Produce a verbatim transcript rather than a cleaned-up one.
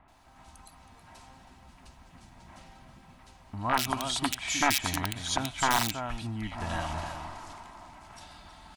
Might as well just keep shooting. We're just going to try and pin you down.